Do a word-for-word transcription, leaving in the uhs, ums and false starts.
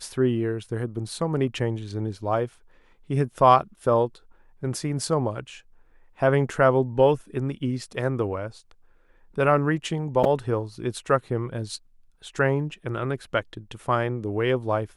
three years, there had been so many changes in his life. He had thought, felt, and seen so much, having traveled both in the East and the West, that on reaching Bald Hills it struck him as strange and unexpected to find the way of life